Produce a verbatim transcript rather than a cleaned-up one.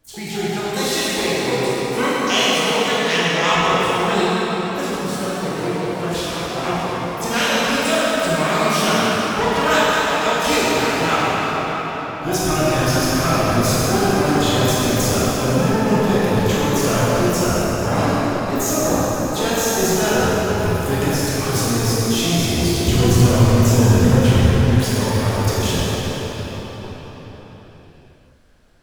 Featuring delicious vegetables, fruit, eggs, yogurt, and guava for me. This one's stuffed with real fresh guava. Tonight on pizza, tomorrow on shine. Or direct at q dot com. This podcast is proudly supported by Jets Pizza, the number one pick in Detroit-style pizza. Right? It's simple. Jets is better. The thickest, crispiest, cheesiest Detroit-style pizza in the country. There's no competition.